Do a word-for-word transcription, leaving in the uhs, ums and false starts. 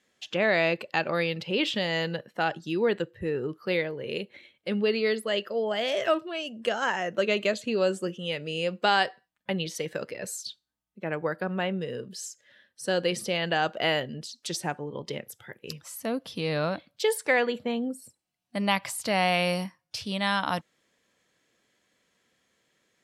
Derek at orientation thought you were the poo, clearly. And Whittier's like, what? Oh my God. Like, I guess he was looking at me, but I need to stay focused. I gotta work on my moves. So they stand up and just have a little dance party. So cute. Just girly things. The next day, Tina